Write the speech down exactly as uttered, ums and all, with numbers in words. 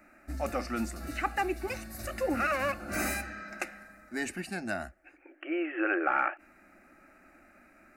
Otto Schlünzel. Ich habe damit nichts zu tun. Hallo? Wer spricht denn da? Gisela.